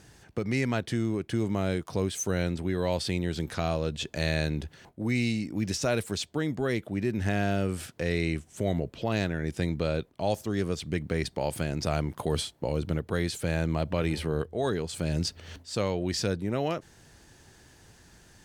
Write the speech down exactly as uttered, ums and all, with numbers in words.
But me and my two two of my close friends, we were all seniors in college, and we we decided for spring break we didn't have a formal plan or anything, but all three of us are big baseball fans. I'm, of course, always been a Braves fan. My buddies were Orioles fans. So we said, you know what?